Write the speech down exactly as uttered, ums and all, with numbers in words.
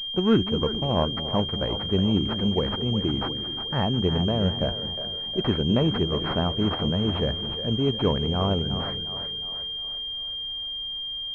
The root of a plant cultivated in the East and West Indies, and in America. It is a native of southeastern Asia and the adjoining islands.